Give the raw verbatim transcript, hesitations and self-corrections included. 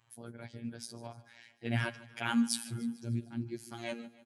erfolgreicher Investor war, denn er hat ganz früh damit angefangen,